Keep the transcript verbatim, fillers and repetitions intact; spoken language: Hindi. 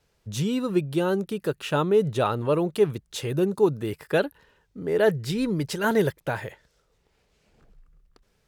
जीव विज्ञान की कक्षा में जानवरों के विच्छेदन को देख कर मेरा जी मिचलाने लगता है।